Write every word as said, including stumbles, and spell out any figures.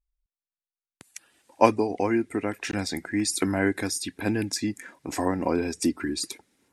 Although oil production has increased, America's dependency on foreign oil has decreased.